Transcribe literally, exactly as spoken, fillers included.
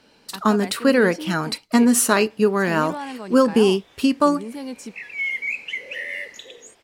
on the Twitter account, and the site U R L will be people